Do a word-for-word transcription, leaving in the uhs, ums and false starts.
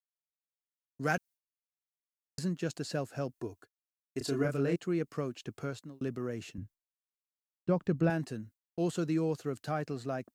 Radical isn't just a self-help book. It's a revelatory approach to personal liberation. Doctor Blanton, also the author of titles like